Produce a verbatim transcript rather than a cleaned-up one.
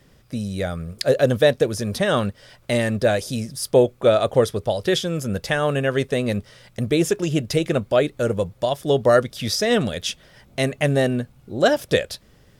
the um, a, an event that was in town, and uh, he spoke, uh, of course, with politicians in the town and everything, and and basically he'd taken a bite out of a buffalo barbecue sandwich, and and then left it.